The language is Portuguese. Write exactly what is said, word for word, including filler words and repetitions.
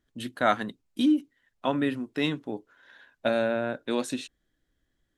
de carne. E, ao mesmo tempo, eh, eu assisti